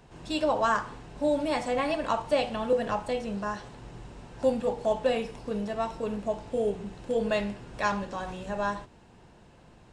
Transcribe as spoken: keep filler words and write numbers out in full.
พี่ก็บอกว่าภูมิเนี่ยใช้หน้าที่เป็นอ็อบเจกต์น้องดูเป็นอ็อบเจกต์จริงปะภูมิถูกพบเลยคุณใช่ปะคุณพบภูมิภูมิเป็นกรรมอยู่ตอนนี้ใช่ปะ